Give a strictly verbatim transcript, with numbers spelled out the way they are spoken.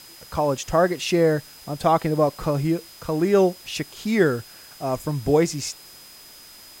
college target share. I'm talking about Khalil, Khalil Shakir uh, from Boise